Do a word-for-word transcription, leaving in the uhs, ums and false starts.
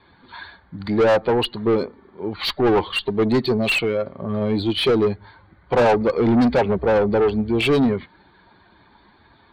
для того, чтобы в школах, чтобы дети наши изучали правила, элементарные правила дорожного движения.